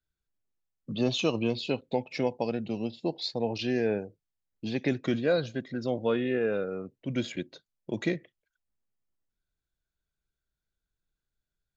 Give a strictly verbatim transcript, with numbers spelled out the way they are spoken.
Bien sûr, bien sûr. Tant que tu m'as parlé de ressources, alors j'ai euh, j'ai quelques liens, je vais te les envoyer euh, tout de suite. OK?